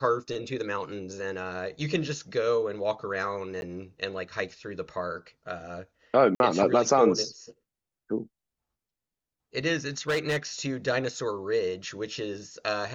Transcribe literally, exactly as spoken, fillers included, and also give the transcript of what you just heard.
carved into the mountains, and uh, you can just go and walk around and, and like hike through the park. Uh, oh man, that, really that sounds cool. It is. It's right next to Dinosaur Ridge, which is uh,